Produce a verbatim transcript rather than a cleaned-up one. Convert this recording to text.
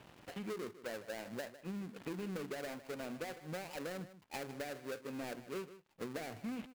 چی درست کردن و این خیلی نگران کننده است. ما الان از وضعیت مرزی و هیچ